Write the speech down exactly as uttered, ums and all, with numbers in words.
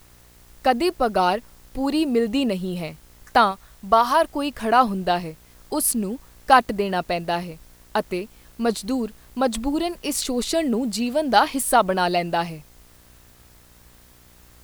ਕਦੇ ਪਗਾਰ ਪੂਰੀ ਮਿਲਦੀ ਨਹੀਂ ਹੈ ਤਾਂ ਬਾਹਰ ਕੋਈ ਖੜ੍ਹਾ ਹੁੰਦਾ ਹੈ, ਉਸ ਨੂੰ ਕੱਟ ਦੇਣਾ ਪੈਂਦਾ ਹੈ ਅਤੇ ਮਜ਼ਦੂਰ ਮਜਬੂਰਨ ਇਸ ਸ਼ੋਸ਼ਣ ਨੂੰ ਜੀਵਨ ਦਾ ਹਿੱਸਾ ਬਣਾ ਲੈਂਦਾ ਹੈ।